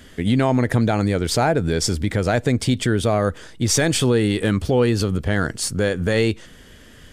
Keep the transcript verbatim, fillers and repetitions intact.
You know I'm going to come down on the other side of this is because I think teachers are essentially employees of the parents. That they